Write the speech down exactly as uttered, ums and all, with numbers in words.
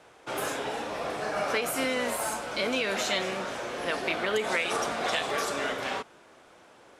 Places in the ocean that would be really great to protect.